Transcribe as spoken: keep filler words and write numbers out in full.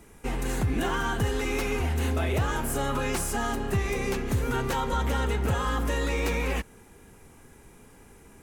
Надо ли бояться высоты? Над облаками правда ли?